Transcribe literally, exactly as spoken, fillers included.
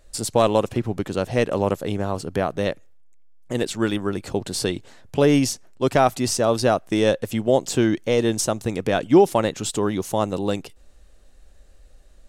It's inspired a lot of people because I've had a lot of emails about that, and it's really, really cool to see. Please look after yourselves out there. If you want to add in something about your financial story, you'll find the link